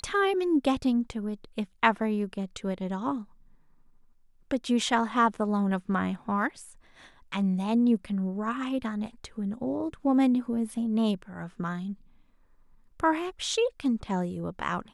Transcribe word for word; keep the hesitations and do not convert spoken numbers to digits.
time in getting to it, if ever you get to it at all. But you shall have the loan of my horse, and then you can ride on it to an old woman who is a neighbor of mine. Perhaps she can tell you about